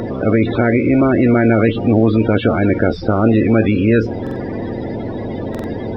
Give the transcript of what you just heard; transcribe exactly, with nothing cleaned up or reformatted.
Aber ich trage immer in meiner rechten Hosentasche eine Kastanie, immer die erste.